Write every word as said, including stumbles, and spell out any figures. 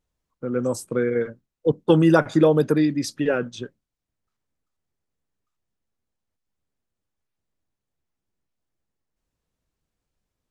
nelle nostre ottomila chilometri di spiagge.